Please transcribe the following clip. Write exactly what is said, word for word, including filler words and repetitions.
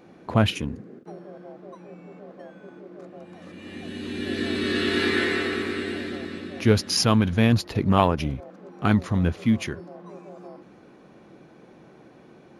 Question. Just some advanced technology. I'm from the future.